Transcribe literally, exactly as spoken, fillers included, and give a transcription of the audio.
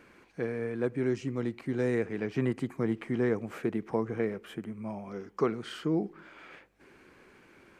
Euh, la biologie moléculaire et la génétique moléculaire ont fait des progrès absolument euh, colossaux.